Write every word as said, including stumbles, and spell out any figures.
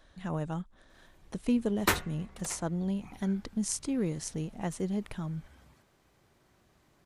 However, the fever left me as suddenly and mysteriously as it had come.